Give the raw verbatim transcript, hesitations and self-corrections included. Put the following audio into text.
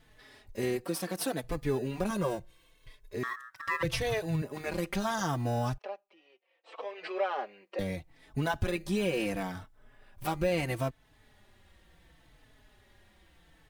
Eh, questa canzone è proprio un brano eh, dove c'è un, un reclamo a tratti scongiurante, una preghiera. Va bene, va